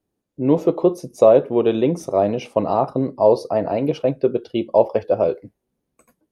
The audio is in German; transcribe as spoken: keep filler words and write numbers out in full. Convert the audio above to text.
Nur für kurze Zeit wurde linksrheinisch von Aachen aus ein eingeschränkter Betrieb aufrechterhalten.